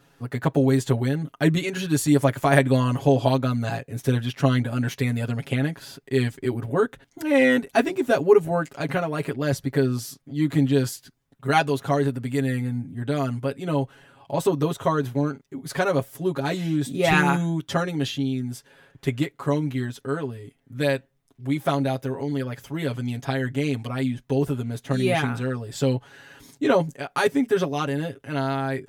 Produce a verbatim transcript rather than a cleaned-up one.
like a couple ways to win. I'd be interested to see if like if I had gone whole hog on that instead of just trying to understand the other mechanics, if it would work. And I think if that would have worked, I kind of like it less because you can just grab those cards at the beginning and you're done. But, you know, also those cards weren't, it was kind of a fluke. I used yeah. two turning machines to get Chrome Gears early that we found out there were only like three of in the entire game, but I used both of them as turning yeah. machines early. So, you know, I think there's a lot in it, and I,